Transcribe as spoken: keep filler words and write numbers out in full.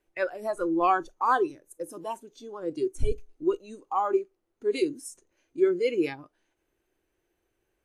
it has a large audience. And so that's what you want to do. Take what you've already produced, your video,